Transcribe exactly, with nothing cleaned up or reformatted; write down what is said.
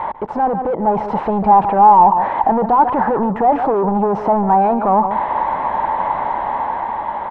It's not a bit nice to faint after all, and the doctor hurt me dreadfully when he was setting my ankle.